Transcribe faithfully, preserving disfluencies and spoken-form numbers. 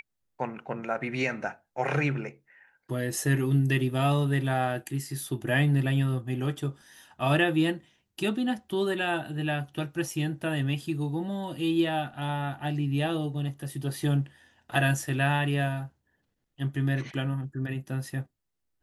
con, con la vivienda. Horrible. Puede ser un derivado de la crisis subprime del año dos mil ocho. Ahora bien, ¿qué opinas tú de la, de la actual presidenta de México? ¿Cómo ella ha, ha lidiado con esta situación arancelaria en primer plano, en primera instancia?